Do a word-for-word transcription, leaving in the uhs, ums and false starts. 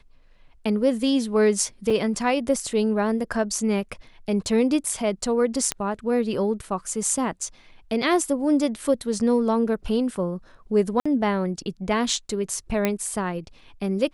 And with these words, they untied the string round the cub's neck and turned its head toward the spot where the old foxes sat. And as the wounded foot was no longer painful, with one bound it dashed to its parent's side and licked